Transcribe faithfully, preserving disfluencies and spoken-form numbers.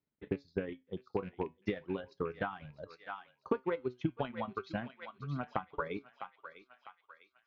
if this is a, a quote-unquote dead list or a dying list. Click rate was two point one percent. That's not great.